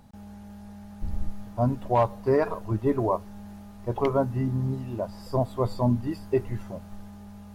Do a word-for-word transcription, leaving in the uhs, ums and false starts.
vingt-trois TER rue d'Éloie, quatre-vingt-dix mille cent soixante-dix Étueffont